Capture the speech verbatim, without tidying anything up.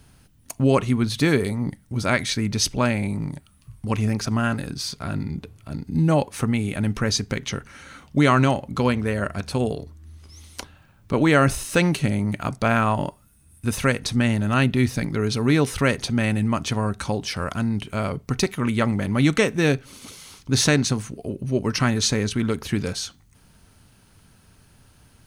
what he was doing was actually displaying what he thinks a man is, and, and not, for me, an impressive picture. We are not going there at all. But we are thinking about the threat to men, and I do think there is a real threat to men in much of our culture, and uh, particularly young men. Well, you'll get the the sense of what we're trying to say as we look through this.